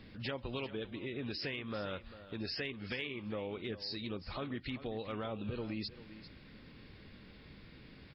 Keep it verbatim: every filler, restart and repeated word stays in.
jump a little bit in the same uh, in the same vein, though. It's, you know, hungry people around the Middle East